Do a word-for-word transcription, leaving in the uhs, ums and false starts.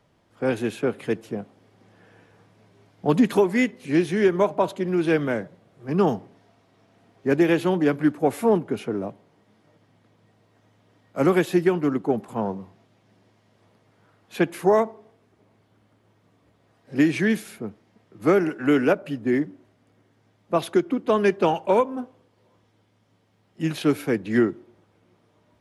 frères et sœurs chrétiens. On dit trop vite, Jésus est mort parce qu'il nous aimait. Mais non, il y a des raisons bien plus profondes que cela. Alors essayons de le comprendre. Cette fois, les Juifs veulent le lapider parce que tout en étant homme, il se fait Dieu.